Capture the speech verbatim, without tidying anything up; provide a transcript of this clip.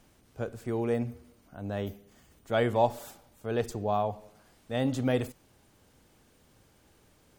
put the fuel in, and they drove off for a little while. The engine made a